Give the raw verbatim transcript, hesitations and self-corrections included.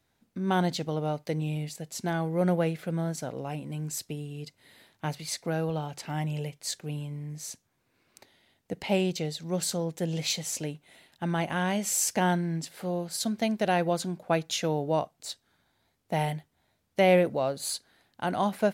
manageable about the news that's now run away from us at lightning speed as we scroll our tiny lit screens. The pages rustled deliciously, and my eyes scanned for something that I wasn't quite sure what. Then, there it was, an offer